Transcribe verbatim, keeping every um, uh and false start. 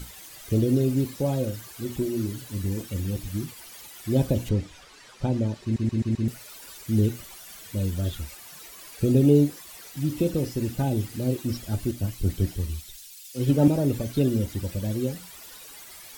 kendo ne gikwayo ni pinyni odong' e lwetgi nyaka chop kama Lake Naivasha, kendo ne giketo sirikal mar East Africa Protectorate. E higa mar aluf achiel mia ochiko kod ariyo,